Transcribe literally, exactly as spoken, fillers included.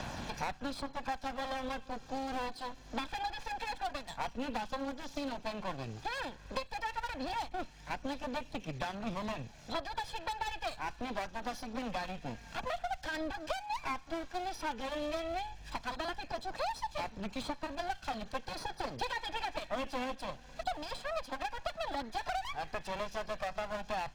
আপনার সাথে কথা বলে আমার পুকুর হয়েছে। বাসের মধ্যে সিন ক্রিয়েট করবেন না। আপনি বাসের মধ্যে সিন ওপেন করবেন। হুম, দেখতে তো একেবারে ভিড়ে। আপনাকে দেখতে কি ডান্ডি হলেন? ভদ্রতা শিখবেন বাড়িতে। আপনি ভদ্রতা শিখবেন গাড়িতে। আপনার কোনো কাণ্ডজ্ঞান নেই। আপনার কোনো সাধারণ জ্ঞান নেই। সকালবেলা কি কচু খেয়ে এসেছে? আপনি কি সকালবেলা খালি পেটে এসেছেন? ঠিক আছে ঠিক আছে, হয়েছে হয়েছে। একটা মেয়ের সঙ্গে ঝগড়া করতে আপনার লজ্জা করে না? একটা ছেলের সাথে কথা বলতে